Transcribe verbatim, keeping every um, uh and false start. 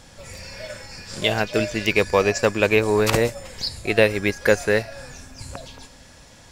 यहाँ तुलसी जी के पौधे सब लगे हुए हैं, इधर हिबिस्कस है।